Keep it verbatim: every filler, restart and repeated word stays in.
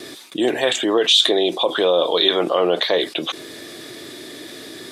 You don't have to be rich, skinny, popular, or even own a cape to